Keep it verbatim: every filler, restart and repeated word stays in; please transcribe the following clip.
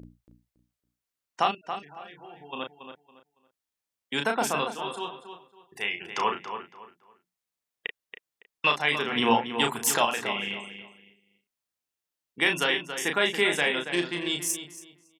単単配方法の豊かさの象徴とているドルのタイトルにもよく使われている。現在世界経済の中心に